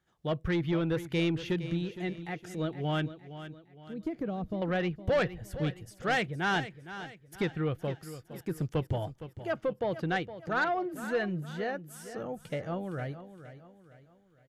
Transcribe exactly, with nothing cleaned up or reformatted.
Love previewing this game. Should be an excellent one. Can we kick it off already? Boy, this week is dragging on. Let's get through it, folks. Let's get some football. We got football tonight. Browns and Jets. Okay, all right.